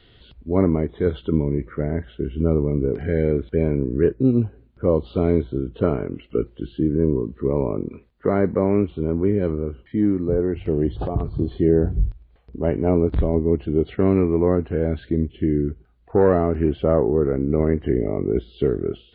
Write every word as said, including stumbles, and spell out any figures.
One of my testimony tracks, there's another one that has been written called Signs of the Times, but this evening we'll dwell on dry bones, and then we have a few letters or responses here. Right now, let's all go to the throne of the Lord to ask Him to pour out His outward anointing on this service.